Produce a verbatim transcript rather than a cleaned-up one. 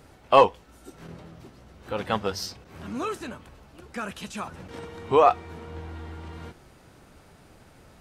Oh. Got a compass. I'm losing them. Gotta catch up. What?